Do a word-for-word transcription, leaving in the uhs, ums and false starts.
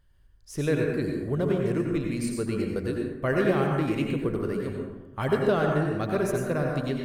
சிலருக்கு உணவை நெருப்பில் வீசுவது என்பது பழைய ஆண்டு எரிக்கப்படுவதையும், அடுத்த ஆண்டு மகர சங்கராந்தியில்